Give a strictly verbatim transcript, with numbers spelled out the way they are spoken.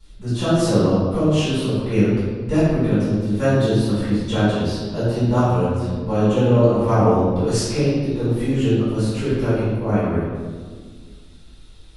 The chancellor, conscious of guilt, deprecated the vengeance of his judges, and endeavoured, by a general avowal, to escape the confusion of a stricter inquiry.